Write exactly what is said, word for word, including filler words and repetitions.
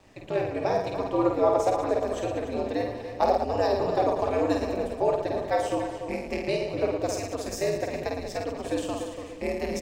Esto es emblemático, todo lo que va a pasar con la extensión del río Tren a la comuna de Lota, los corredores de transporte, en el caso de Temeco y la ruta ciento sesenta, que están iniciando procesos de